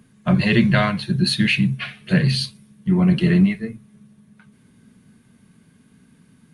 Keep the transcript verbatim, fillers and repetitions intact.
I'm heading down to the sushi place. You wanna get anything?